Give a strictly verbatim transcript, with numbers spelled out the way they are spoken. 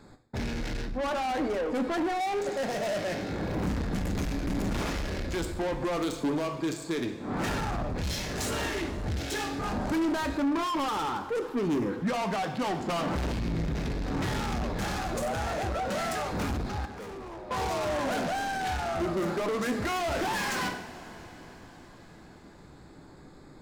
What are you? Superhuman? Just four brothers who love this city. Bring you back to Mohawk. Good for you. Y'all got jokes, huh? This is gonna be good!